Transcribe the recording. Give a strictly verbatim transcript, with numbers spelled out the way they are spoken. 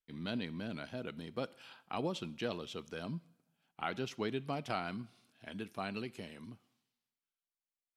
many men ahead of me, but I wasn't jealous of them. I just waited my time, and it finally came.